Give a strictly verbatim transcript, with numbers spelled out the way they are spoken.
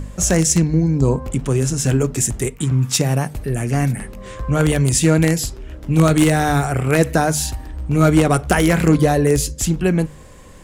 a ese mundo y podías hacer lo que se te hinchara la gana. No había misiones, no había retas, no había batallas royales, simplemente